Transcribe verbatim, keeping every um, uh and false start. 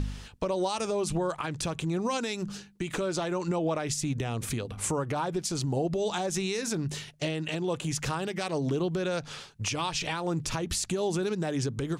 But a lot of those were, I'm tucking and running because I don't know what I see downfield. For a guy that's as mobile as he is, and and and look, he's kind of got a little bit of Josh Allen type skills in him in that he's a bigger